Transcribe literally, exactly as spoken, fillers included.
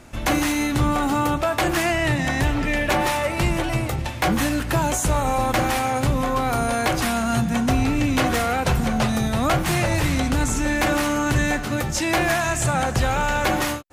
मोहब्बत ने अंगड़ाई ली, दिल का सौदा हुआ चांदनी रात में। ओ तेरी नजरों ने कुछ ऐसा जादू